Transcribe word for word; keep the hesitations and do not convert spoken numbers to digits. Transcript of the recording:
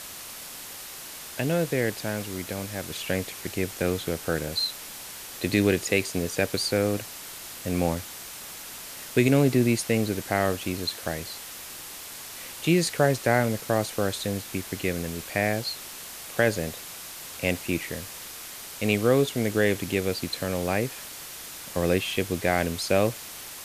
I know there are times where we don't have the strength to forgive those who have hurt us, to do what it takes in this episode, and more. We can only do these things with the power of Jesus Christ. Jesus Christ died on the cross for our sins to be forgiven in the past, present, and future. And he rose from the grave to give us eternal life, a relationship with God himself,